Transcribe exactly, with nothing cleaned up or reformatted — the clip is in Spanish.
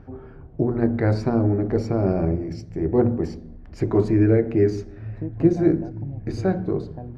una casa, una casa, este, bueno, pues se considera que es, que es, exacto,